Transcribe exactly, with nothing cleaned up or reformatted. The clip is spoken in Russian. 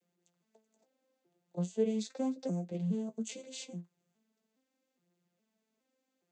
Уссурийское автомобильное училище.